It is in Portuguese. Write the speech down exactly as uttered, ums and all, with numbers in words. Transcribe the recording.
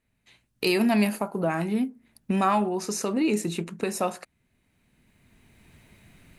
Eu, na minha faculdade, mal ouço sobre isso. Tipo, o pessoal fica